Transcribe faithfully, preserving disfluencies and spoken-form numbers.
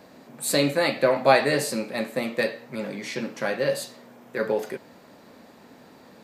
Same thing. Don't buy this and, and think that, you know, you shouldn't try this. They're both good.